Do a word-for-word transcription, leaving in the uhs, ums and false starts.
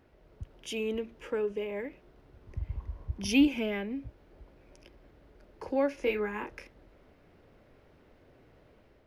Jean Prouvaire, Jehan, Courfeyrac,